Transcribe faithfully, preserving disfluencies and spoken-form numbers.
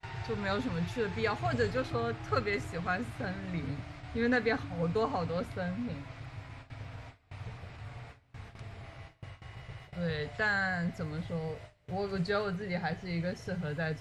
就没有什么去的必要，或者就说特别喜欢森林，因为那边好多好多森林。对，但怎么说，我我觉得我自己还是一个适合在